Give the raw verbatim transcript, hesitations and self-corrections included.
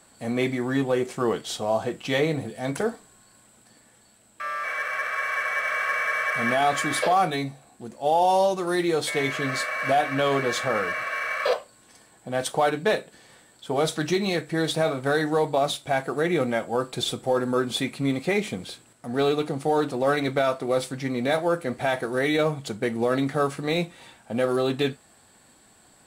and maybe relay through it. So I'll hit J and hit enter. And now it's responding with all the radio stations that node has heard. And that's quite a bit. So West Virginia appears to have a very robust packet radio network to support emergency communications. I'm really looking forward to learning about the West Virginia network and packet radio. It's a big learning curve for me. I never really did